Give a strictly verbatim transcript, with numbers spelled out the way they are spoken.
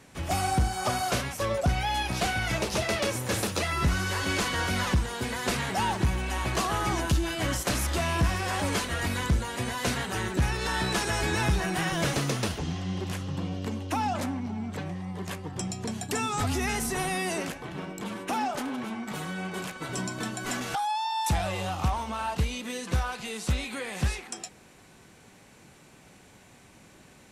Secret.